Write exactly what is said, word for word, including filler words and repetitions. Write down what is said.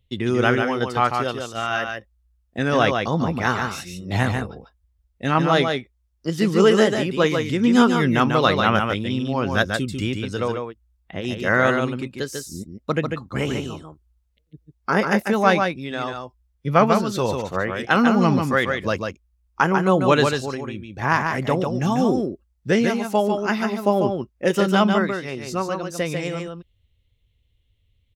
dude, I wanted to talk to you on the side. And they're like, oh my gosh, no. And I'm like, is it really that deep? Like, giving out your number like not a thing anymore? Is that too deep? Is it always, hey girl, let me get this, but a gram. I, I feel like, you know, if I wasn't so afraid, I don't know what I'm afraid of. Like, like I don't know what is holding me back. I don't know. They have a phone. I have a phone. It's a number. It's not like I'm saying, hey, let me.